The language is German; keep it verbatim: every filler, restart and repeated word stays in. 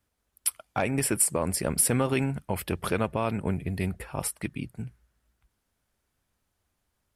Eingesetzt waren sie am Semmering, auf der Brennerbahn und in den Karstgebieten.